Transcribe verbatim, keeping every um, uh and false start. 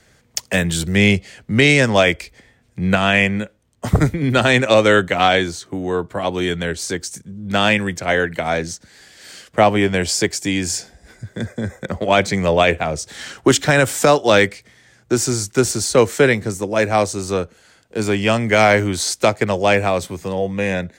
And just me, me and like nine, nine other guys who were probably in their sixties, nine retired guys, probably in their sixties, watching The Lighthouse, which kind of felt like this is this is so fitting because The Lighthouse is a is a young guy who's stuck in a lighthouse with an old man,